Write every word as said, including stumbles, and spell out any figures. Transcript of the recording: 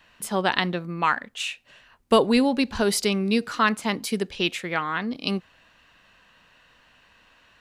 till the end of March. But we will be posting new content to the Patreon, in